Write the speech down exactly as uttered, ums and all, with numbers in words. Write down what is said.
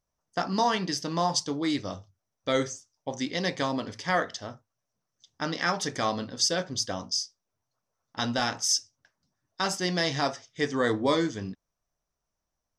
that mind is the master weaver, both of the inner garment of character and the outer garment of circumstance, and that, as they may have hitherto woven